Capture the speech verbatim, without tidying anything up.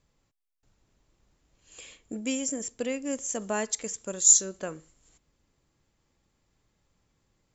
бизнес прыгает с собачкой с парашютом